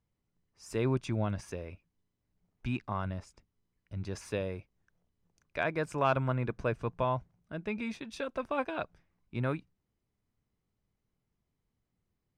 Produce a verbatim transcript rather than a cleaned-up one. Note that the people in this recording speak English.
Say what you want to say. Be honest. And just say, guy gets a lot of money to play football. I think he should shut the fuck up. You know...